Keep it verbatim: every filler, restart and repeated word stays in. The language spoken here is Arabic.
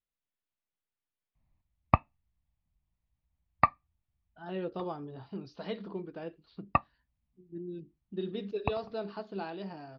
ايوه طبعا. مستحيل تكون بتاعتنا. دي دي البيتزا دي اصلا حاسل عليها